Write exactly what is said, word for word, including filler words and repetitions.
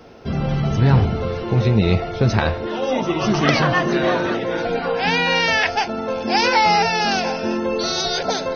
怎么样？恭喜你顺产。谢谢谢谢医生。